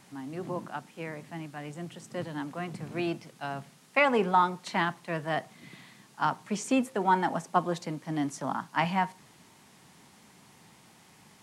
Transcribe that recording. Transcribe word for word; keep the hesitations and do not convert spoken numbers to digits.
my new book up here if anybody's interested, and I'm going to read a fairly long chapter that uh, precedes the one that was published in Peninsula. I have